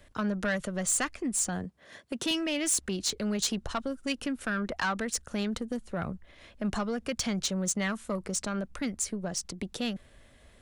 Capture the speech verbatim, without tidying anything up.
On the birth of a second son, the king made a speech in which he publicly confirmed Albert's claim to the throne, and public attention was now focused on the prince who was to be king.